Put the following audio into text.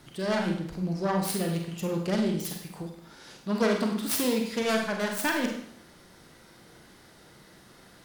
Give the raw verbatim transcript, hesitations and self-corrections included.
et de promouvoir aussi l'agriculture locale et les circuits courts. Donc voilà, donc tout s'est créé à travers ça. Et